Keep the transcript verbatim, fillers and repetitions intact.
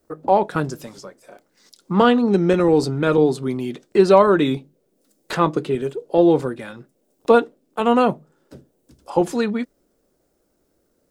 or all kinds of things like that. Mining the minerals and metals we need is already complicated all over again, but I don't know. Hopefully we